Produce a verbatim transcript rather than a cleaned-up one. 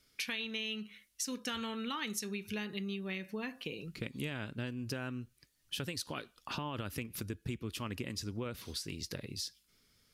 training. It's all done online, so we've learnt a new way of working. Okay, yeah, and um, which I think is quite hard, I think, for the people trying to get into the workforce these days.